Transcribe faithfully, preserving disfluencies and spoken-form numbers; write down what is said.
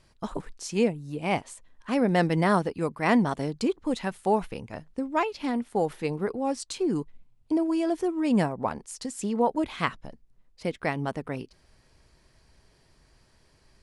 Oh, dear, yes. I remember now that your grandmother did put her forefinger, the right-hand forefinger it was too, in the wheel of the wringer once to see what would happen, said Grandmother Great.